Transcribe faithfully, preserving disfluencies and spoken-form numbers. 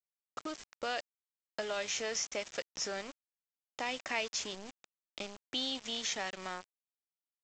Cuthbert Aloysius Shepherdson, Tai Kai Chin, and P. V. Sharma.